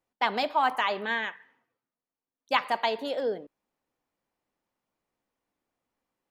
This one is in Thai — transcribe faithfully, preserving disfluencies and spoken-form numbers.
แต่ไม่พอใจมากอยากจะไปที่อื่น